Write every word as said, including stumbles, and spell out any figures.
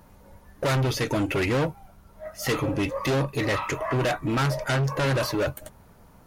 Cuando se construyó, se convirtió en la estructura más alta de la ciudad.